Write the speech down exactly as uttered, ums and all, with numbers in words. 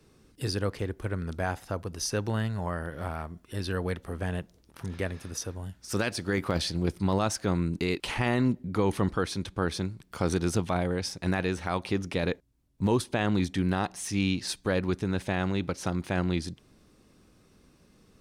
Is it okay to put him in the bathtub with the sibling, or um, is there a way to prevent it from getting to the sibling? So that's a great question. With molluscum, it can go from person to person because it is a virus, and that is how kids get it. Most families do not see spread within the family, but some families do.